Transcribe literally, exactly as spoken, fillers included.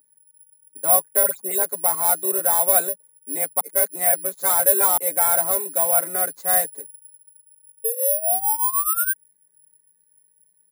Doctor तिलक बहादुर रावल नेपालक साढ़े एगारहम गवर्नर छथि।